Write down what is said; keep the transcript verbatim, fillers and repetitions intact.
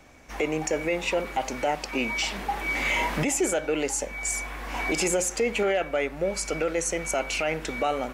an intervention at that age. This is adolescence. It is a stage whereby most adolescents are trying to balance